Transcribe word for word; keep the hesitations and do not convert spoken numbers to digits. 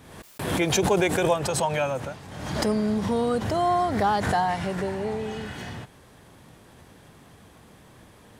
किंचु को देखकर कौन सा सॉन्ग याद आता है? तुम हो तो गाता है दिल।